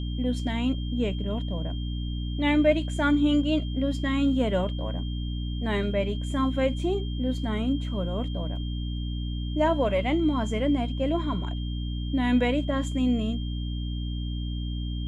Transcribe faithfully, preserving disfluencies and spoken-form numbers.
լուսնային երկրորդ օրը, նոյեմբերի քսանհինգին լուսնային երրորդ օրը, նոյեմբերի քսանվեցին լուսնային չորրորդ օրը։ Լավ օրեր են մոազերը ներկելու համար, նոյեմբերի տասնինին